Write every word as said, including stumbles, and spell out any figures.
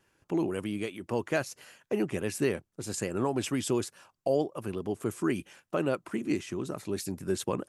below wherever you get your podcasts, and you'll get us there. As I say, an anonymous resource, all available for free. Find out previous shows after listening to this one